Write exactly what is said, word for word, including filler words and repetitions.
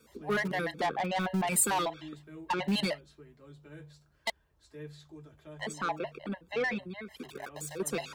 ordinary that I am myself. I mean it. That's what he does best. Steph scored a cracking goal. It's happening in a very near future episode.